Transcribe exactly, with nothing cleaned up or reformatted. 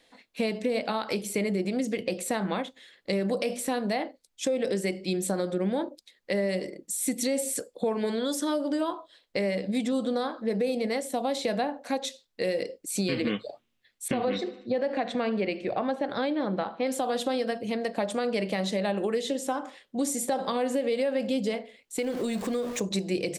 H P A ekseni dediğimiz bir eksen var. E, bu eksende şöyle özetleyeyim sana durumu. E, stres hormonunu salgılıyor. E, vücuduna ve beynine savaş ya da kaç e, sinyali veriyor. Savaşıp ya da kaçman gerekiyor. Ama sen aynı anda hem savaşman ya da hem de kaçman gereken şeylerle uğraşırsan bu sistem arıza veriyor ve gece senin uykunu çok ciddi etkiliyor.